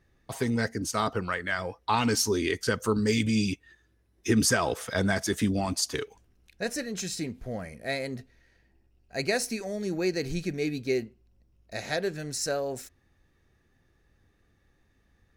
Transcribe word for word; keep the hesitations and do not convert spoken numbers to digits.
nothing that can stop him right now, honestly, except for maybe himself, and that's if he wants to. That's an interesting point. And I guess the only way that he could maybe get ahead of himself